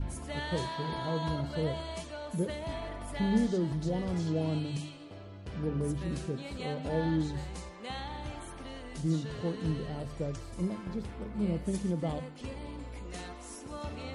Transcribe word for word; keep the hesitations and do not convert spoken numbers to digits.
approach, or however you want to say it. But to me, those one-on-one relationships are always the important aspects. And just, you know, thinking about